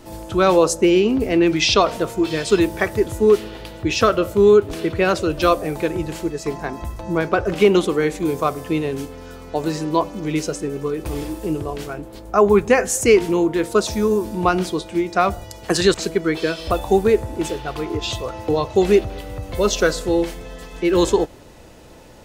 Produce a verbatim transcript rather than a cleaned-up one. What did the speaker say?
Twelve was staying, and then we shot the food there. So they packed it food, we shot the food, they paid us for the job, and we got to eat the food at the same time. Right? But again, those were very few and far between, and obviously not really sustainable in the long run. Uh, with that said, you know, the first few months was really tough, especially a circuit breaker, but COVID is a double-edged sword. While COVID was stressful, it also